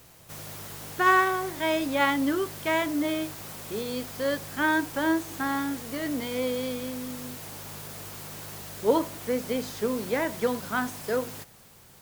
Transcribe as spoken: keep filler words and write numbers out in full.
Pareil à nous canets qui se trimpe un singe guené. Oh, faisait chaud, y avions grinceau,